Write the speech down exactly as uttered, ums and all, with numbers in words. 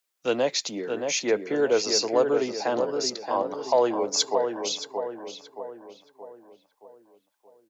The next year, the next she year, appeared as a celebrity panelist on Hollywood Squares.